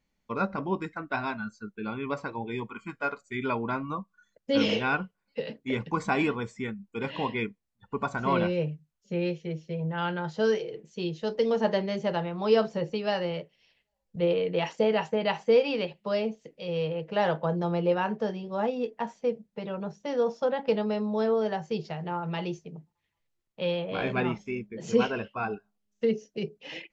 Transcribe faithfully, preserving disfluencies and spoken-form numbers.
¿Acordás? Tampoco tenés tantas ganas de hacértelo. A mí me pasa como que digo, prefiero estar, seguir laburando, Sí. terminar, y después ahí recién. Pero es como que después pasan horas. Sí, sí, sí, sí, no, no, yo de- sí, yo tengo esa tendencia también muy obsesiva de, de, de hacer, hacer, hacer y después, eh, claro, cuando me levanto digo, ay, hace, pero no sé, dos horas que no me muevo de la silla, no, es malísimo. Ma- Es Eh, no, malísimo, te, te sí, mata la espalda. sí, sí.